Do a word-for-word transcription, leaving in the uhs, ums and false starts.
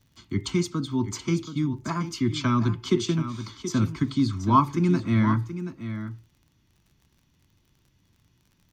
Your taste buds will take you back to your childhood kitchen, scent of cookies wafting in the air.